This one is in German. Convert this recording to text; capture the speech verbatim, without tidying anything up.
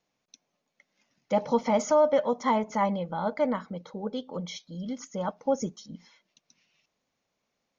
Der Professor beurteilt seine Werke nach Methodik und Stil sehr positiv.